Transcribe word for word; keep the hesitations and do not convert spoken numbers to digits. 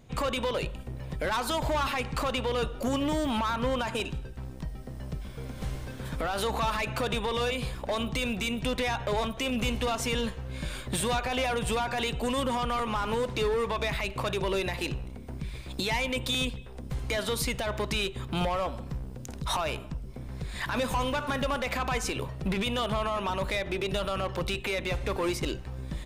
সাক্ষ্য দিবলৈ ৰাজহুৱা সাক্ষ্য দিবলৈ কোনো মানুহ নাহিল ৰাজহুৱা সাক্ষ্য দিবলৈ অন্তিম দিনটোতে অন্তিম দিনটো আছিল জুৱাকালি আৰু জুৱাকালি কোনো ধৰণৰ মানুহ তেওঁৰ বাবে সাক্ষ্য দিবলৈ নাহিল ইয়াই নেকি তেজস্বিতাৰ প্ৰতি মৰম হয় আমি সংবাদ মাধ্যমত দেখা পাইছিলো বিভিন্ন ধৰণৰ মানুহে বিভিন্ন ধৰণৰ প্ৰতিক্ৰিয়া ব্যক্ত কৰিছিল